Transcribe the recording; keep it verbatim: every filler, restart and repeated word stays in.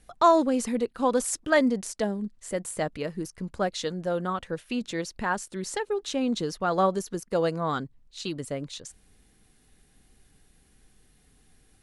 always heard it called a splendid stone," said Sepia, whose complexion, though not her features, passed through several changes while all this was going on. She was anxious.